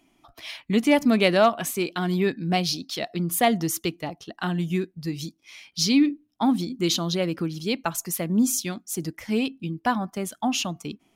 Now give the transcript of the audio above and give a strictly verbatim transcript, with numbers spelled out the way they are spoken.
Le Théâtre Mogador, c'est un lieu magique, une salle de spectacle, un lieu de vie. J'ai eu envie d'échanger avec Olivier parce que sa mission, c'est de créer une parenthèse enchantée